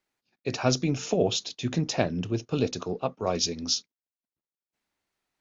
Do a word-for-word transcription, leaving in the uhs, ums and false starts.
It has been forced to contend with political uprisings.